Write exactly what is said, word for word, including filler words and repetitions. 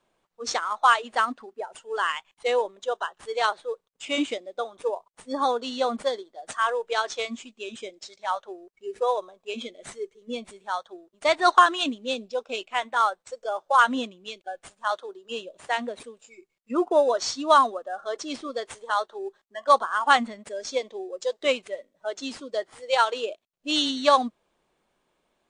我想要画一张图表出来，所以我们就把资料数圈选的动作之后，利用这里的插入标签去点选直条图。比如说我们点选的是平面直条图，你在这画面里面你就可以看到这个画面里面的直条图里面有三个数据。如果我希望我的合计数的直条图能够把它换成折线图，我就对准合计数的资料列，利用